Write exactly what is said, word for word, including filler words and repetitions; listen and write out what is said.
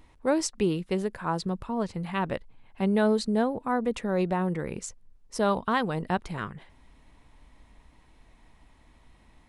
Roast beef is a cosmopolitan habit and knows no arbitrary boundaries, so I went uptown.